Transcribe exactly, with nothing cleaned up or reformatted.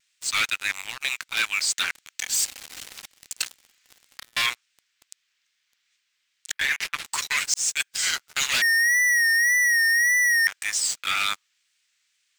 Saturday morning I will start with this. Um, and of course, like this, uh,